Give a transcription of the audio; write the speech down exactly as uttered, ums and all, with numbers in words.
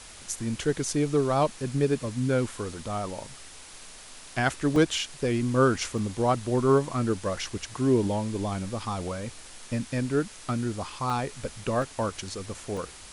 It's the intricacy of the route admitted of no further dialogue. After which they emerged from the broad border of underbrush which grew along the line of the highway, and entered under the high but dark arches of the fort.